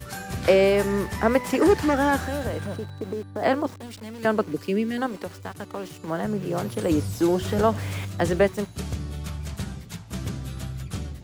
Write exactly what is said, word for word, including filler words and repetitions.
המציאות מראה אחרת, כי בישראל מוכרים שני מיליון בקבוקים ממנו, מתוך סך הכל שמונה מיליון של הייצור שלו, אז זה בעצם